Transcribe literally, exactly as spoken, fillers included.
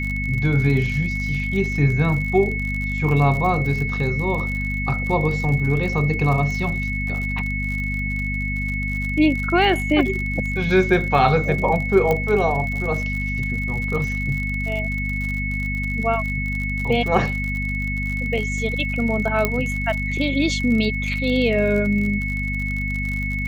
devait justifier ses impôts sur la base de ce trésor, à quoi ressemblerait sa déclaration fiscale? C'est quoi? C'est... Je sais pas, je sais pas. On peut, on peut la, on peut la skipper si tu veux. On peut la skipper. Wow. Ben, peut... ben, je dirais que mon dragon il sera très riche, mais très, euh,